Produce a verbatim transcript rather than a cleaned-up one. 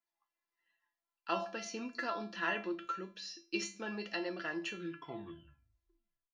Auch bei Simca- und Talbot-Clubs ist man mit einem Rancho willkommen.